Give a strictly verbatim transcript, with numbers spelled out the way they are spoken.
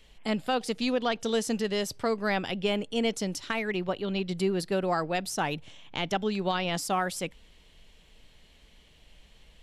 And folks, if you would like to listen to this program again in its entirety, what you'll need to do is go to our website at W Y S R six.